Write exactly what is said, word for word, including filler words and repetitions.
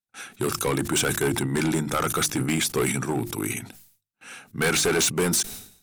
jotka oli pysäköity millin tarkasti viistoihin ruutuihin. Mercedes-Benz